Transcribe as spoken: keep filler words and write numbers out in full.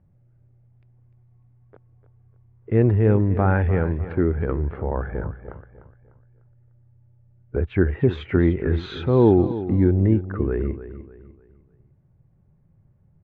In Him, by Him, through Him, for Him. That your history is so uniquely